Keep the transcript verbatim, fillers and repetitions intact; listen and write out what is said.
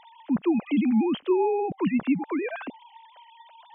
Punti di gusto positivo.